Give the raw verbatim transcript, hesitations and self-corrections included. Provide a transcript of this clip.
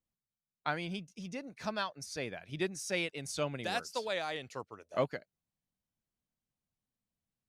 I mean, he he didn't come out and say that. He didn't say it in so many That's words. That's the way I interpreted that. Okay.